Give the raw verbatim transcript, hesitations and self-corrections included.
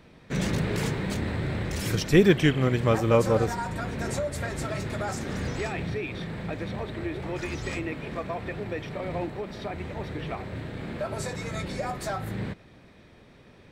Ich verstehe den Typen noch nicht mal, so laut war das. Ja, ich sehe es. Als es ausgelöst wurde, ist der Energieverbrauch der Umweltsteuerung kurzzeitig ausgeschlagen. Da muss er die Energie abzapfen.